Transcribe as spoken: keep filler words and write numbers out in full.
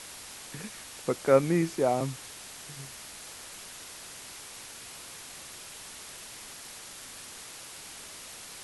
فكرنيش يا عم.